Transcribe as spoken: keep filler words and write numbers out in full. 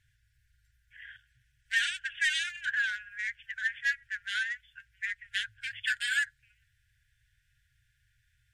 Well, the film, um, American Idol, The Rise of American Rock Poster Art,